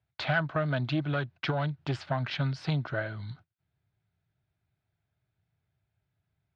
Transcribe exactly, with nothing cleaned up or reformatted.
Temporomandibular joint dysfunction syndrome.